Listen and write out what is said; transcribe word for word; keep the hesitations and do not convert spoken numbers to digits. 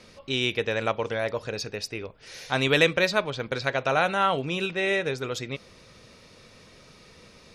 y que te den la oportunidad de coger ese testigo. A nivel empresa, pues empresa catalana, humilde, desde los inicios.